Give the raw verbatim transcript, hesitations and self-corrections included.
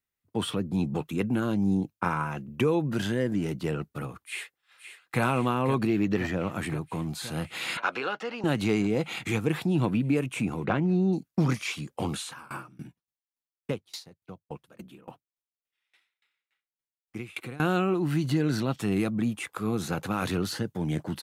poslední bod jednání a dobře věděl proč. Král málo kdy vydržel až do konce a byla tedy naděje, že vrchního výběrčího daní určí on sám. Teď se to potvrdilo. Když král uviděl zlaté jablíčko, zatvářil se poněkud